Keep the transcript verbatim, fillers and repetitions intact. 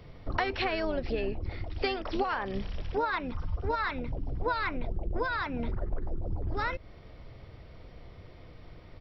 Okay, all of you. Think one. One, one, one, one, one.